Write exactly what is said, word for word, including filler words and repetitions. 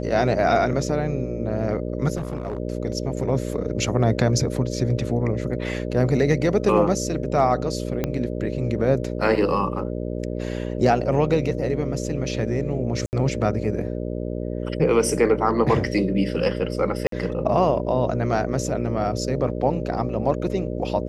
يعني انا مثلا مثلا فول اوت، كان اسمها فول اوت، مش عارف انا كام، مثلا فول سبعة وسبعين ولا مش فاكر كام، اللي جابت اه. الممثل بتاع جاس فرينج اللي في بريكنج باد. ايوه اه اه. يعني الراجل جه تقريبا مثل مشهدين وما شفناهوش بعد كده. بس كانت عامله ماركتينج بيه في الاخر، فانا فاكر اه. اه اه، انما مثلا انما سايبر بانك عامله ماركتينج وحاطه